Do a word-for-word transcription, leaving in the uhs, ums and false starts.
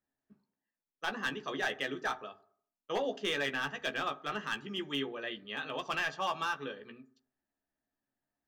ร้านอาหารที่เขาใหญ่แกรู้จักเหรอแต่ว่าโอเคเลยนะถ้าเกิดว่าแบบร้านอาหารที่มีวิวอะไรอย่างเงี้ยเราว่าเขาน่าจะชอบมากเลยมัน